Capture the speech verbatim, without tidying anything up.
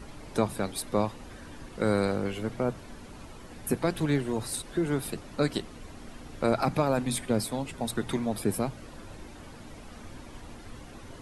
J'adore faire du sport. Euh, je vais pas. C'est pas tous les jours ce que je fais. Ok. Euh, à part la musculation, je pense que tout le monde fait ça.